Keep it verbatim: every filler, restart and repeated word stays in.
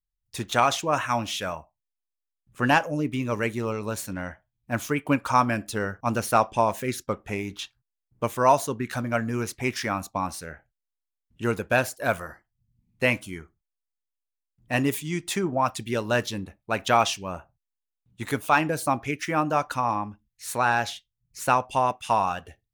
to Joshua Hounshell for not only being a regular listener and frequent commenter on the Southpaw Facebook page, but for also becoming our newest Patreon sponsor. You're the best ever. Thank you. And if you too want to be a legend like Joshua, you can find us on patreon.com slash southpawpod.